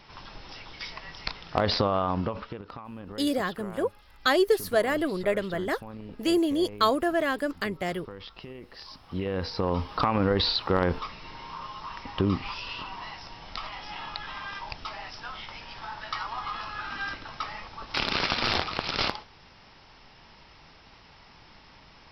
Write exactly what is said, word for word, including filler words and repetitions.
ఈ రాగంలో ఐదు స్వరాలు ఉండడం వల్ల దీనిని ఔడవ రాగం అంటారు.